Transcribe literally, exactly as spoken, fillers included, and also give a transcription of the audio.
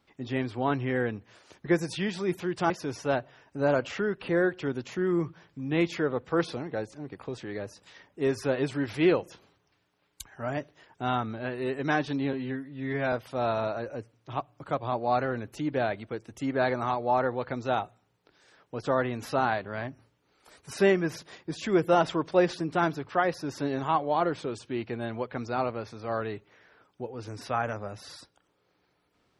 in James one here, and because it's usually through crisis that that a true character, the true nature of a person, guys, let me get closer to you guys, is uh, is revealed. Right? Um, imagine you know, you you have uh, a, a, hot, a cup of hot water and a tea bag. You put the tea bag in the hot water. What comes out? What's already inside, right? The same is, is true with us. We're placed in times of crisis in, in hot water, so to speak, and then what comes out of us is already what was inside of us.